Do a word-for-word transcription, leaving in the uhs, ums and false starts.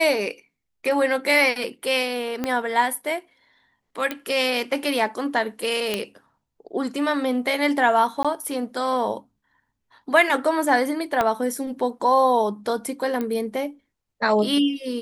Eh, Qué bueno que, que me hablaste porque te quería contar que últimamente en el trabajo siento, bueno, como sabes, en mi trabajo es un poco tóxico el ambiente y Caótico.